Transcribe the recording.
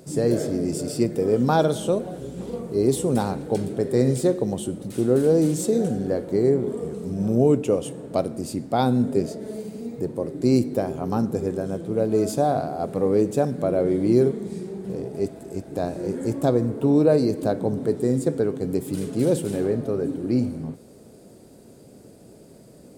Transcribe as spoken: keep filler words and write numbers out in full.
dieciséis y diecisiete de marzo, es una competencia, como su título lo dice, en la que muchos participantes, deportistas, amantes de la naturaleza, aprovechan para vivir esta, esta aventura y esta competencia, pero que en definitiva es un evento de turismo.